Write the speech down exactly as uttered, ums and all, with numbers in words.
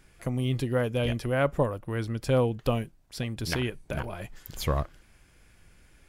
can we integrate that yep. into our product? Whereas Mattel don't seem to no, see it that no. way. That's right.